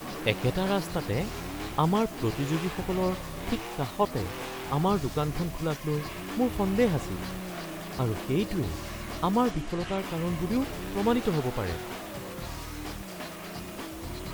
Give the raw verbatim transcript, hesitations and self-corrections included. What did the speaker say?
একেটা ৰাস্তাতে আমাৰ প্ৰতিযোগীসকলৰ ঠিক কাষতে আমাৰ দোকানখন খোলাক লৈ মোৰ সন্দেহ আছিল আৰু সেইটোৱে আমাৰ বিফলতাৰ কাৰণ বুলিও প্ৰমাণিত হ'ব পাৰে।